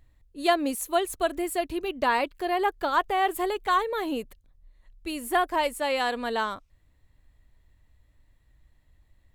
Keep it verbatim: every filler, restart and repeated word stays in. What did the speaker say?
या miss world स्पर्धेसाठी मी diet करायला का तयार झाले काय माहित. पिझ्झा खायचाय यार मला.